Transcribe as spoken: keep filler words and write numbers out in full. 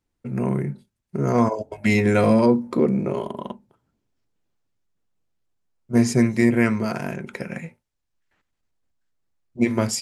No, no, mi loco, no. Me sentí re mal, caray. Demasiado.